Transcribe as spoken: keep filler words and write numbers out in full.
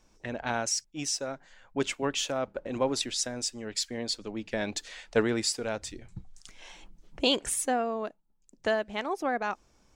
and ask Isa, which workshop and what was your sense and your experience of the weekend that really stood out to you? Thanks. So the panels were about